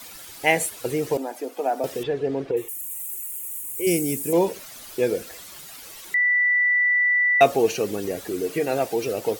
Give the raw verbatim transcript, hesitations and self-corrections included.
ezt az információt továbbadta, és ezért mondta, hogy én Nitro, jövök. Apósod, mondja a küldött. Jön az apósod, akkor